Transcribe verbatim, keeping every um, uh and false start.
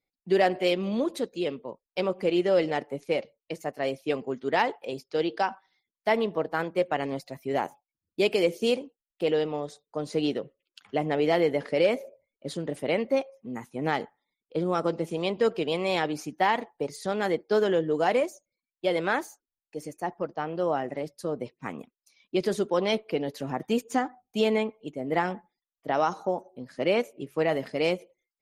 Durante mucho tiempo hemos querido enaltecer esta tradición cultural e histórica tan importante para nuestra ciudad. Y hay que decir que lo hemos conseguido. Las Navidades de Jerez es un referente nacional. Es un acontecimiento que viene a visitar personas de todos los lugares y además que se está exportando al resto de España. Y esto supone que nuestros artistas tienen y tendrán trabajo en Jerez y fuera de Jerez